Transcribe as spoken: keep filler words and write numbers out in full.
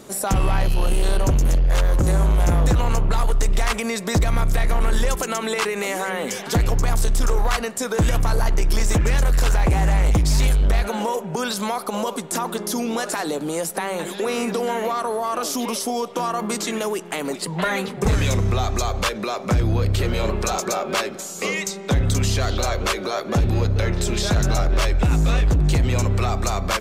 I rifle hit them and air them out. Still on the block with the gang and this bitch got my back on the left and I'm letting it hang. Draco bouncing to the right and to the left. I like the glizzy better cause I got aim. Shit, bag em up, bullets mark em up. He talking too much, I left me a stain. We ain't doing water, water, shooters full throttle, bitch. You know we aim at your brain. Put me on the block, block, baby, block, baby. What? Kill me on the block, block, baby. Bitch. thirty-two shot Glock, baby, Glock, baby. What? thirty-two shot Glock, baby. Kill me on the block, block, baby.